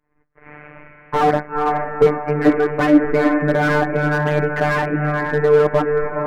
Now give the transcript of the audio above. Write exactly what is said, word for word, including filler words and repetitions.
En el país de América y Europa.